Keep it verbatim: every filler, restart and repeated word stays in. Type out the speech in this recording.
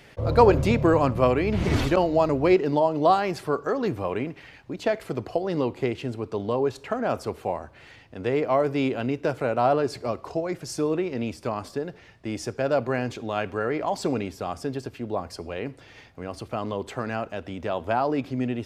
Going deeper on voting, if you don't want to wait in long lines for early voting, we checked for the polling locations with the lowest turnout so far. And they are the Anita Ferrales uh, Coy facility in East Austin, the Cepeda Branch Library, also in East Austin, just a few blocks away. And we also found low turnout at the Del Valle Community